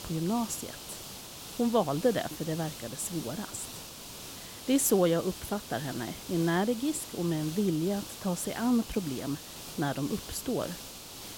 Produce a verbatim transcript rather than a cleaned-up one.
på gymnasiet. Hon valde det för det verkade svårast. Det är så jag uppfattar henne, energisk och med en vilja att ta sig an problem när de uppstår.